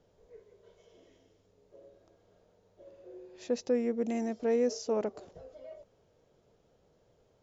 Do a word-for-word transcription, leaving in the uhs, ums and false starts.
шестой юбилейный проезд сорок